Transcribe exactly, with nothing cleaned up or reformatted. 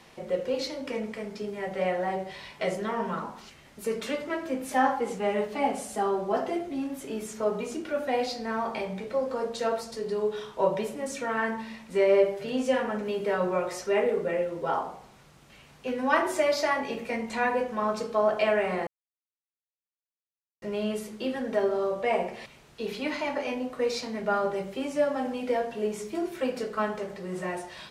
The patient can continue their life as normal. The treatment itself is very fast, so what that means is for busy professional and people got jobs to do or business run, the PhysioMagneto works very very well. In one session it can target multiple areas, knees, even the lower back. If you have any question about the PhysioMagneto, please feel free to contact with us.